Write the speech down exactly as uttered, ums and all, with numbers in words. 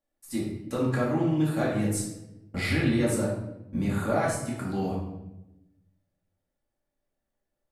тонкорунных овец, железо, меха, стекло.